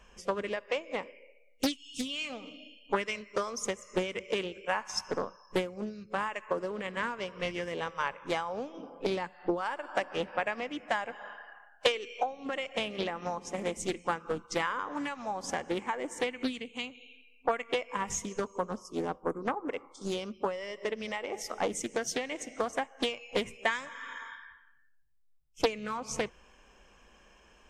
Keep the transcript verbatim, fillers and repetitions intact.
sobre la peña. ¿Y quién puede entonces ver el rastro de un barco, de una nave en medio de la mar? Y aún la cuarta, que es para meditar, el hombre en la moza, es decir, cuando ya una moza deja de ser virgen porque ha sido conocida por un hombre. ¿Quién puede determinar eso? Hay situaciones y cosas que están, que no se